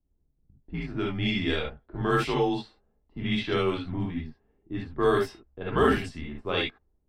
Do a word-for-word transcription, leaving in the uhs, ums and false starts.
pieces of media, commercials, T V shows, movies, is birth an emergency. It's like